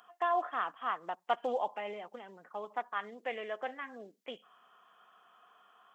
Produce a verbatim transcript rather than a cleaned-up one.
ก้าวขาผ่านแบบประตูออกไปเลยอะคุณแอมเหมือนเขาสตันไปเลยแล้วก็นั่งติด